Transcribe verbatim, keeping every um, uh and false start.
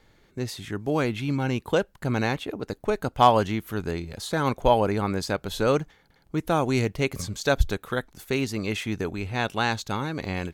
This is your boy G-Money Clip coming at you with a quick apology for the sound quality on this episode. We thought we had taken some steps to correct the phasing issue that we had last time, and